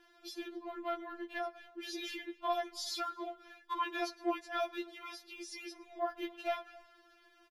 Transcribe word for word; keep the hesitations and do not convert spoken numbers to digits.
Stand one by Morgan Cap, position five, circle, CoinDesk points out that U S D C's market cap